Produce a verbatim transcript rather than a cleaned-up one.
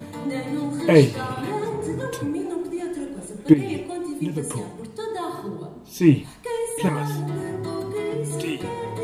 Ei. B. Liverpool. C. Plymouth. D.